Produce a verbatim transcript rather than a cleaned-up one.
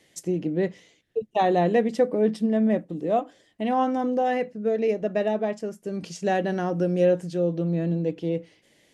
gibi kriterlerle birçok ölçümleme yapılıyor. Hani o anlamda hep böyle ya da beraber çalıştığım kişilerden aldığım yaratıcı olduğum yönündeki